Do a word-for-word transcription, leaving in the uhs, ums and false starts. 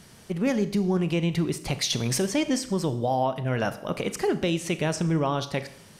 I really do want to get into is texturing. So say this was a wall in our level. Okay, it's kind of basic, it has some mirage text,